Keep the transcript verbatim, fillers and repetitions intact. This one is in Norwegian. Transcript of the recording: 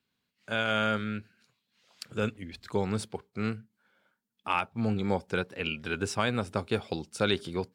um, den utgående sporten er på mange måter et eldre design. Altså, det har ikke holdt seg like godt